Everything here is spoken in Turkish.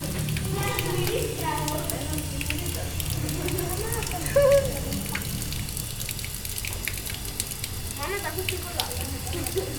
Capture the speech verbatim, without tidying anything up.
Mana takut sih kalau